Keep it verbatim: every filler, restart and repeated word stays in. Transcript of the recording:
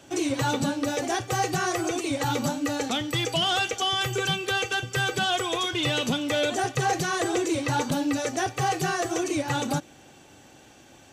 abhang Dutt Garudi abhang खंडीपाठ Pandurang Dutt Garudi abhang Dutt Garudi abhang Dutt Garudi abhang